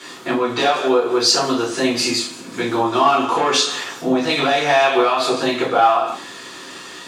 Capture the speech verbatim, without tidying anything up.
And we've dealt with, with some of the things he's been going on. Of course, when we think of Ahab, we also think about